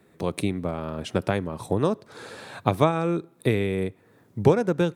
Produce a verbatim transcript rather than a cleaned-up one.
פרקים בשנתיים האחרונות, אבל בוא נדבר